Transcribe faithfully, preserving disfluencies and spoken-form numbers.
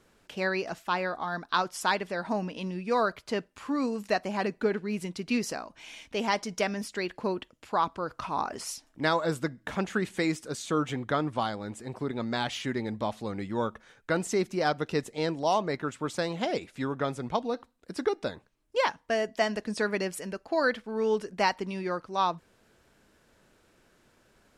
carry a firearm outside of their home in New York to prove that they had a good reason to do so. They had to demonstrate, quote, proper cause. Now, as the country faced a surge in gun violence, including a mass shooting in Buffalo, New York, gun safety advocates and lawmakers were saying, hey, fewer guns in public, it's a good thing. Yeah, but then the conservatives in the court ruled that the New York law